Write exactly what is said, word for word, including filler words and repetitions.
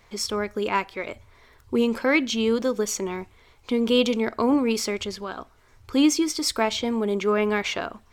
historically accurate. We encourage you, the listener, to engage in your own research as well. Please use discretion when enjoying our show.